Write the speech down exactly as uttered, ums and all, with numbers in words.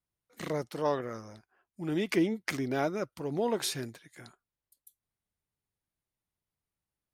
retrògrada, una mica inclinada però molt excèntrica.